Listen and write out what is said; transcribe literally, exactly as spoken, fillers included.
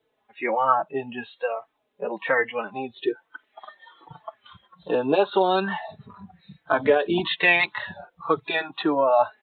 if you want, and just uh, it'll charge when it needs to. In this one, I've got each tank hooked into a